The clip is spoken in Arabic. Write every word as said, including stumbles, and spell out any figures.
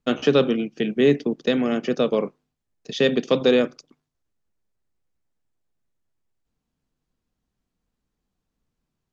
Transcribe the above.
أنشطة بال- في البيت وبتعمل أنشطة بره. أنت شايف بتفضل إيه أكتر؟